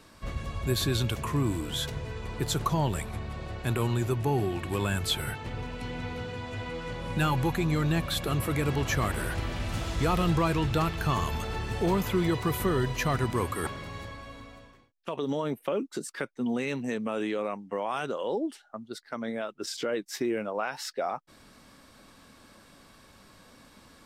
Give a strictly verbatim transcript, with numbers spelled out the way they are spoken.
This isn't a cruise, it's a calling, and only the bold will answer. Now booking your next unforgettable charter, yacht unbridled dot com, or through your preferred charter broker. Top of the morning, folks. It's Captain Liam here, Motor Yacht Unbridled. I'm just coming out the Straits here in Alaska.